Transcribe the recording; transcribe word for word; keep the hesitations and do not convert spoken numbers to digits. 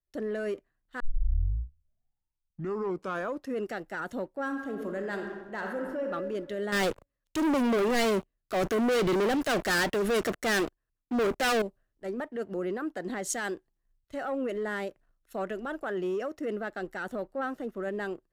thuận lợi. Nếu đầu tài âu thuyền cảng cá Thọ Quang, thành phố Đà Nẵng đã vươn khơi bám biển trở lại. Trung bình mỗi ngày có từ mười đến mười lăm tàu cá trở về cập cảng. Mỗi tàu đánh bắt được bốn đến năm tấn hải sản. Theo ông Nguyễn Lại, Phó trưởng ban quản lý âu thuyền và cảng cá Thọ Quang, thành phố Đà Nẵng,